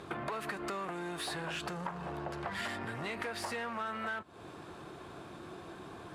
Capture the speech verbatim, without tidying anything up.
Любовь, которую все ждут, но не ко всем она